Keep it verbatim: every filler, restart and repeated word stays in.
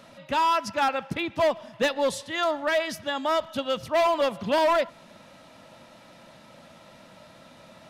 God's got a people that will still raise them up to the throne of glory.